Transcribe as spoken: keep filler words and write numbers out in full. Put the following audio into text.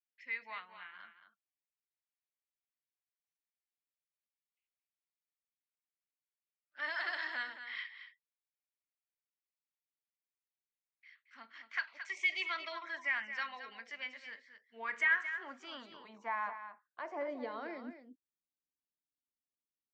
推广啦。好，它这些地方都是这样，你知道吗？我们这边就是我家附近有一家，而且还是洋人。